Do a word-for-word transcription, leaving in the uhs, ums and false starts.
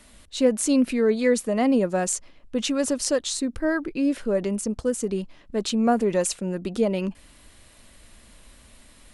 She had seen fewer years than any of us, but she was of such superb Evehood and simplicity that she mothered us from the beginning.